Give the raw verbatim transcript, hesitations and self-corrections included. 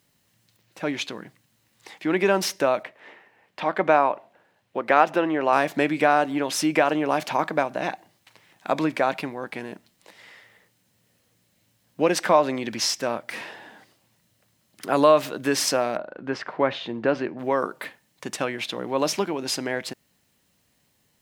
Tell your story. If you want to get unstuck, talk about what God's done in your life. Maybe God, you don't see God in your life. Talk about that. I believe God can work in it. What is causing you to be stuck? I love this uh, this question. Does it work to tell your story? Well, let's look at what the Samaritan